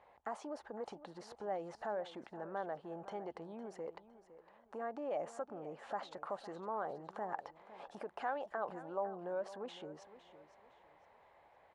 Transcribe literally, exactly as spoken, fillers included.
As he was permitted to display his parachute in the manner he intended to use it, the idea suddenly flashed across his mind that he could carry out his long-nursed wishes.